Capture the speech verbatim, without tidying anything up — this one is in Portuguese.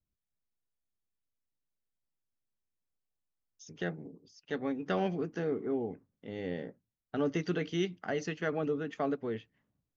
Isso que é, isso que é bom. Então, eu, eu, eu, é, anotei tudo aqui. Aí, se eu tiver alguma dúvida, eu te falo depois.